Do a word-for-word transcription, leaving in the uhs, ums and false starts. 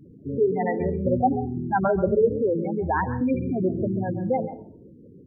ചെയ്യുന്നതിന് നമ്മൾ ഉപദേശിച്ച് കഴിഞ്ഞാൽ വാക്സിനേഷൻ എടുക്കുന്നത്